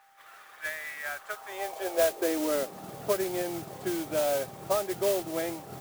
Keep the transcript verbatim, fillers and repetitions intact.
They uh, took the engine that they were putting into the Honda Goldwing